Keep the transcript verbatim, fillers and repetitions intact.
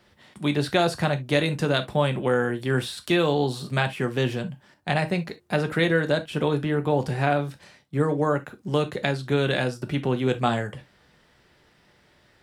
We discussed kind of getting to that point where your skills match your vision. And I think as a creator, that should always be your goal, to have your work look as good as the people you admired.